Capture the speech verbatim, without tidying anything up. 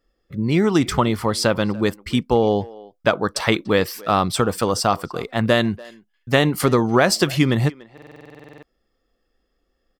nearly twenty-four seven with people that we're tight with, um, sort of philosophically. And then, then for the rest of human history,